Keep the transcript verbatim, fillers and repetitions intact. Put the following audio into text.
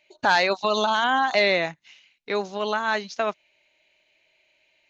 Tá, eu vou lá, é, eu vou lá, a gente tava